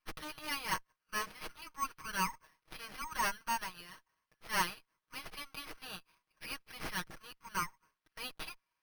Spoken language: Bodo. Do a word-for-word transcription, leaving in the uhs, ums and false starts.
अस्ट्रेलियाया बाजिस्नि बलफोराव सेजौ रान बानायो, जाय वेस्ट इंडिजनि भिभ रिचार्ड्सनि उनाव नैथि